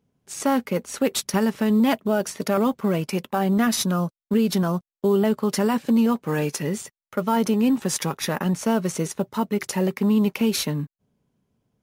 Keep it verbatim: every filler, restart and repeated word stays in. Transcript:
Circuit switched telephone networks that are operated by national, regional, or local telephony operators, providing infrastructure and services for public telecommunication.